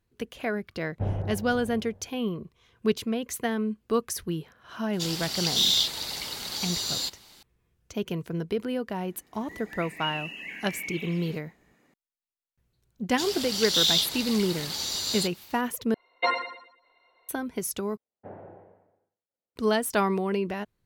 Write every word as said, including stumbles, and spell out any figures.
the character, as well as entertain, which makes them books we highly recommend." End quote. Taken from the BiblioGuide's author profile of Stephen Meador. Down the Big River by Stephen Meador is a fast-moving, some historical. Blessed our morning bath.